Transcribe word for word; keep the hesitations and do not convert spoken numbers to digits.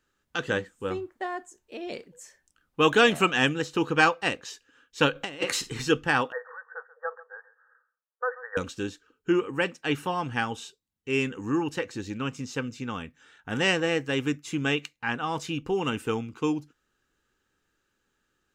Okay, well. I think that's it. Well, going yeah. from M, let's talk about X. So X is about youngsters who rent a farmhouse in rural Texas in nineteen seventy-nine. And they're there, David, to make an R T porno film called